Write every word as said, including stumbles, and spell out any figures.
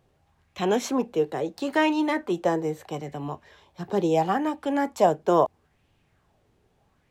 楽しみっていうか生きがいになっていたんですけれども、やっぱりやらなくなっちゃうと